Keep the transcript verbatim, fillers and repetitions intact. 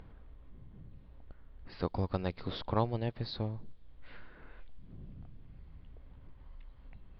Estou colocando aqui os chroma, né, pessoal?